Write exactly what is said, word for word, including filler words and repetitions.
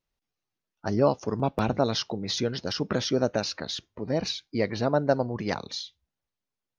Allò formà part de les comissions de supressió de tasques, poders i examen de memorials.